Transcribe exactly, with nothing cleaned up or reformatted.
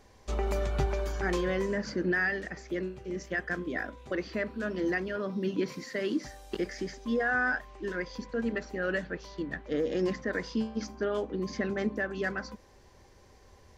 A nivel nacional, Hacienda se ha cambiado. Por ejemplo, en el año dos mil dieciséis existía el registro de investigadores Regina. Eh, en este registro inicialmente había más